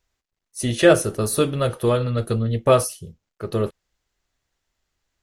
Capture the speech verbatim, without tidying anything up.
Сейчас это особенно актуально накануне Пасхи, которая